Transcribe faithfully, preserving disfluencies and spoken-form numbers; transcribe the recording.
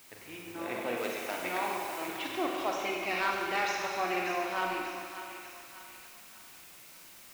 چطور خواستیم که هم درس بخونیم و هم